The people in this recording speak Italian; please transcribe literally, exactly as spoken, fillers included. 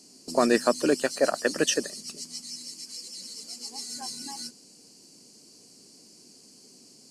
quando hai fatto le chiacchierate precedenti.